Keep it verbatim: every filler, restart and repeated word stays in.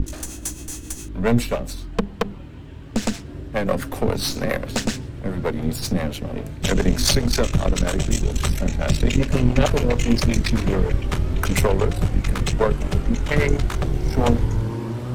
rim shots, and of course snares. Everybody needs snares, money. Everything syncs up automatically, which is fantastic. You can map all things into your controllers. You can work with the P K, short,